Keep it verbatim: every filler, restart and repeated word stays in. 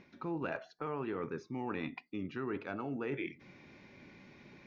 collapsed earlier this morning, injuring an old lady.